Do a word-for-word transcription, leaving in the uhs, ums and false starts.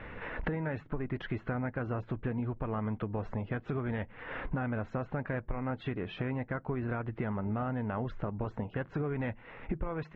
trinaest političkih stranaka zastupljenih u parlamentu Bosne i Hercegovine. Namjera sastanka je pronaći rješenje kako izraditi amandmane na Ustav Bosne i Hercegovine i provesti